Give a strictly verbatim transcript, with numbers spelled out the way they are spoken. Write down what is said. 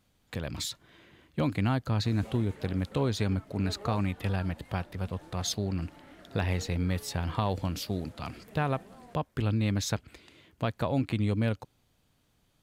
kelemassa. Jonkin aikaa siinä tuijottelimme toisiamme, kunnes kauniit eläimet päättivät ottaa suunnan läheiseen metsään Hauhon suuntaan. Täällä Pappilanniemessä, vaikka onkin jo melko